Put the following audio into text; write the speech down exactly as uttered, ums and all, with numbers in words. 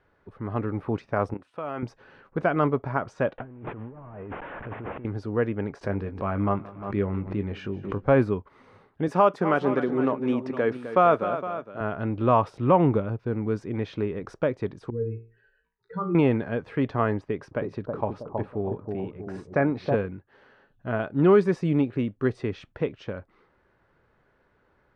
from one hundred forty thousand firms, with that number perhaps set only to rise as the scheme has already been extended by a month beyond the initial proposal. And it's hard to imagine that it will not need to go further uh, and last longer than was initially expected. It's already coming in at three times the expected cost before the extension. Uh, nor is this a uniquely British picture.